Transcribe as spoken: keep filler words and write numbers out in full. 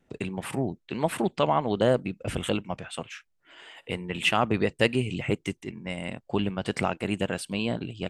المفروض المفروض طبعا، وده بيبقى في الغالب ما بيحصلش، ان الشعب بيتجه لحته ان كل ما تطلع الجريده الرسميه اللي هي